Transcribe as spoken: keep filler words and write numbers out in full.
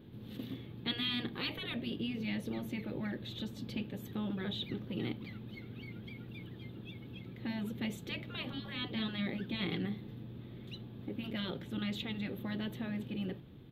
And then I thought it would be easiest, and we'll see if it works, just to take this foam brush and clean it. Because if I stick my whole hand down there again, I think I'll, because when I was trying to do it before, that's how I was getting the